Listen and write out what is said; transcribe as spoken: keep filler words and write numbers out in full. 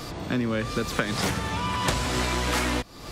Anyway, let's paint.